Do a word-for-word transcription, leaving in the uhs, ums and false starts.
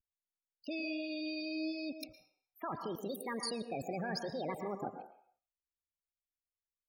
Tut! Fartygsvisslan tjuter så det hörs i hela Småtorp.